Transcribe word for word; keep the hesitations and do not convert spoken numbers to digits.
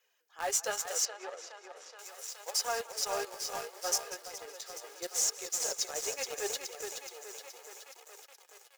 Heißt das, dass wir aushalten sollten? Was können wir denn tun? Jetzt gibt es da zwei Dinge, die wir tun.